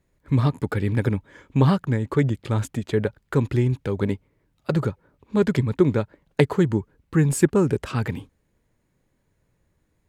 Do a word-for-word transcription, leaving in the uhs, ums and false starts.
ꯃꯍꯥꯛꯄꯨ ꯀꯔꯦꯝꯅꯒꯅꯨ꯫ ꯃꯍꯥꯛꯅ ꯑꯩꯈꯣꯏꯒꯤ ꯀ꯭ꯂꯥꯁ ꯇꯤꯆꯔꯗ ꯀꯝꯄ꯭ꯂꯦꯟ ꯇꯧꯒꯅꯤ ꯑꯗꯨꯒ ꯃꯗꯨꯒꯤ ꯃꯇꯨꯡꯗ ꯑꯩꯈꯣꯏꯕꯨ ꯄ꯭ꯔꯤꯟꯁꯤꯄꯥꯜꯗ ꯊꯥꯒꯅꯤ꯫